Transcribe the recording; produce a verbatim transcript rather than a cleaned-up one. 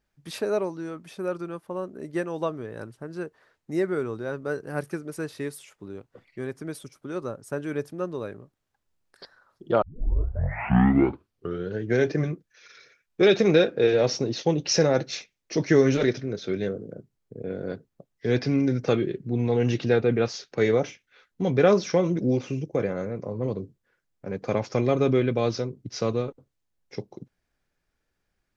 bir şeyler oluyor, bir şeyler dönüyor falan, e, gene olamıyor yani. Sence niye böyle oluyor? Yani ben, herkes mesela şeyi suç buluyor. Yönetimi suç buluyor da sence yönetimden dolayı mı? Ya e, yönetimin yönetim de e, aslında son iki sene hariç çok iyi oyuncular getirdiğini de söyleyemem yani. E, yönetiminde de tabii bundan öncekilerde biraz payı var. Ama biraz şu an bir uğursuzluk var yani. Ben anlamadım. Hani taraftarlar da böyle bazen iç sahada çok